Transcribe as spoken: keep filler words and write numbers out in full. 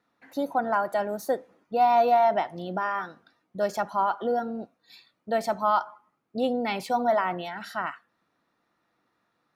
ที่คนเราจะรู้สึกแย่ๆแบบนี้บ้างโดยเฉพาะเรื่องโดยเฉพาะยิ่งในช่วงเวลานี้ค่ะ